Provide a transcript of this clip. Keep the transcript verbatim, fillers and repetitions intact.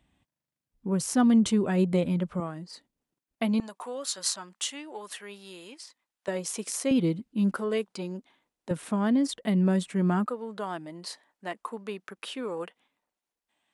was summoned to aid their enterprise, and in the course of some two or three years, they succeeded in collecting the finest and most remarkable diamonds that could be procured